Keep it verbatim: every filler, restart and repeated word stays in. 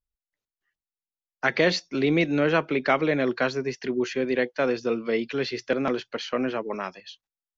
Aquest límit no és aplicable en el cas de distribució directa des del vehicle cisterna a les persones abonades.